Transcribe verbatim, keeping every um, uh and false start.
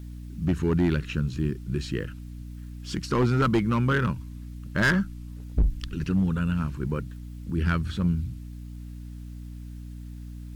before the elections this year. Six thousand is a big number, you know. Eh? A little more than halfway, but we have some